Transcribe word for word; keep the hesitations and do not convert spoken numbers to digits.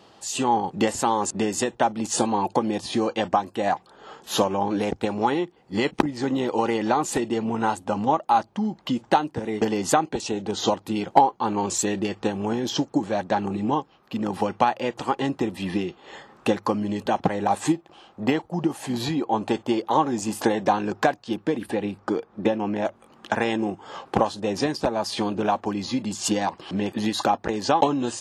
d'essence des établissements commerciaux et bancaires. Selon les témoins, les prisonniers auraient lancé des menaces de mort à tout qui tenterait de les empêcher de sortir, ont annoncé des témoins sous couvert d'anonymat qui ne veulent pas être interviewés. Quelques minutes après la fuite, des coups de fusil ont été enregistrés dans le quartier périphérique dénommé Rénou, proche des installations de la police judiciaire. Mais jusqu'à présent, on ne